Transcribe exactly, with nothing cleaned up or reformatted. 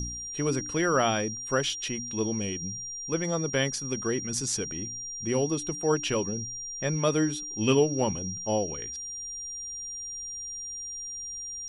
She was a clear-eyed, fresh-cheeked little maiden, living on the banks of the great Mississippi, the oldest of four children, and mother's little woman always.